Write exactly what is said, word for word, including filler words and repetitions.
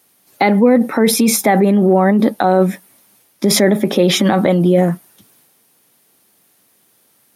Edward Percy Stebbing warned of desertification of India.